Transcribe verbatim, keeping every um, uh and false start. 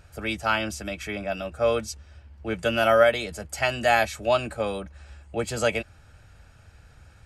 three times to make sure you ain't got no codes. We've done that already. It's a ten dash one code, which is like an